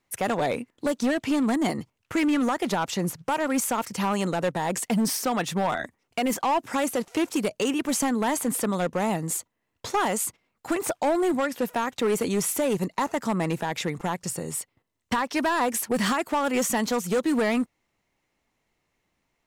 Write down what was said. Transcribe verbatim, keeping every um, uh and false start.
getaway, like European linen, premium luggage options, buttery soft Italian leather bags, and so much more. And is all priced at fifty to eighty percent less than similar brands. Plus, Quince only works with factories that use safe and ethical manufacturing practices. Pack your bags with high-quality essentials you'll be wearing